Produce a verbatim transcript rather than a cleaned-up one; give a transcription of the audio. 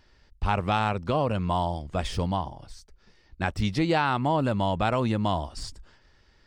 پروردگار ما و شماست، نتیجه اعمال ما برای ماست.